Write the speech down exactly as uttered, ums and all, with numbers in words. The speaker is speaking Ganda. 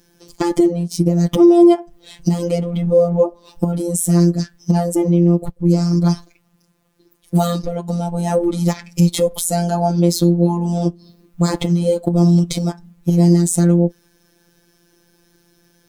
ate n'ekirala tomanya nange luliba olwo olinsanga nga nze nina okukuyamba. Wampologoma bwe yawulira ekyokusanga wammesa obw'olumu bw'atyo ne yeekuba mu mutima era n'asalawo